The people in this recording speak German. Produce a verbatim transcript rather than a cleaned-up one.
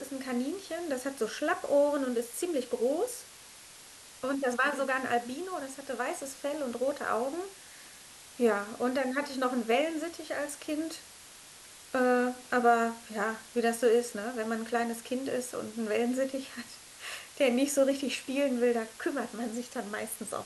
Das ist ein Kaninchen, das hat so Schlappohren und ist ziemlich groß. Und das war sogar ein Albino, das hatte weißes Fell und rote Augen. Ja, und dann hatte ich noch einen Wellensittich als Kind. Äh, aber ja, wie das so ist, ne? Wenn man ein kleines Kind ist und einen Wellensittich hat, der nicht so richtig spielen will, da kümmert man sich dann meistens auch